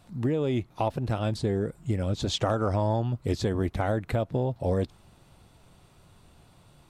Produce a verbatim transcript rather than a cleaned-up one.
really oftentimes they're, you know, it's a starter home, it's a retired couple, or it's